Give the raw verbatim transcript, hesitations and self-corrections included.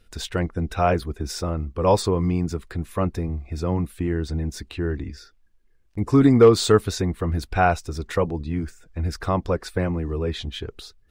to strengthen ties with his son, but also a means of confronting his own fears and insecurities, including those surfacing from his past as a troubled youth and his complex family relationships.